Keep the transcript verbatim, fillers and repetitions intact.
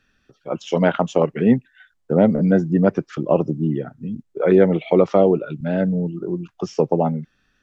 في ألف وتسعمائة وخمسة وأربعين. تمام. الناس دي ماتت في الارض دي يعني ايام الحلفاء والالمان والقصه طبعا